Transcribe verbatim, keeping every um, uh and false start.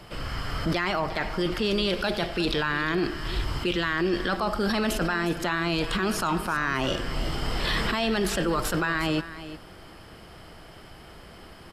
ย้ายออกจากพื้นที่นี่ก็จะปิดร้านปิดร้านแล้วก็คือให้มันสบายใจทั้งสองฝ่ายให้มันสะดวกสบาย